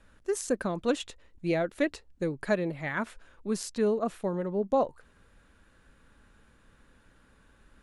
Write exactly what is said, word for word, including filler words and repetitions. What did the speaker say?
This accomplished, the outfit, though cut in half, was still a formidable bulk.